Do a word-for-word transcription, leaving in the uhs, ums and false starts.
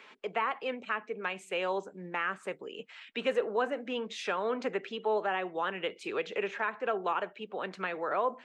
that impacted my sales massively because it wasn't being shown to the people that I wanted it to. It, it attracted a lot of people into my world